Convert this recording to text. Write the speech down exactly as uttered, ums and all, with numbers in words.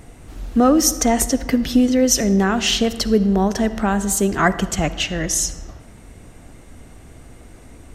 Most desktop computers are now shipped with multiprocessing architectures.